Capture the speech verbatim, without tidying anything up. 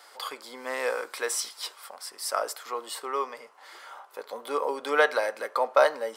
entre guillemets euh, classique. Enfin, ça reste toujours du solo, mais en fait, au-delà de la, de la campagne, là,